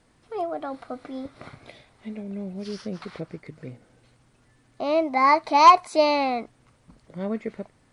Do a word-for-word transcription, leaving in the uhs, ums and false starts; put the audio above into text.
My little puppy. I don't know. What do you think your puppy could be? In the kitchen. How would your puppy...